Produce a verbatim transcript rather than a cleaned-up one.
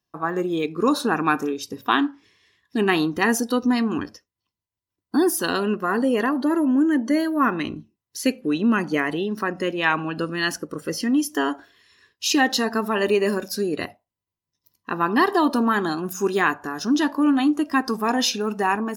cavalerie, grosul armatei lui Ștefan, înaintează tot mai mult. Însă, în vale erau doar o mână de oameni, secui, maghiarii, infanteria moldovenească profesionistă și acea cavalerie de hărțuire. Avangarda otomană, înfuriată, ajunge acolo înainte ca tovarășilor de arme